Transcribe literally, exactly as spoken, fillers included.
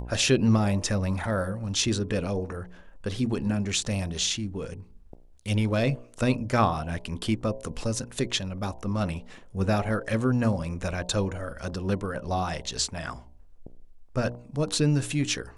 I shouldn't mind telling her when she's a bit older, but he wouldn't understand as she would. Anyway, thank God I can keep up the pleasant fiction about the money without her ever knowing that I told her a deliberate lie just now. But what's in the future?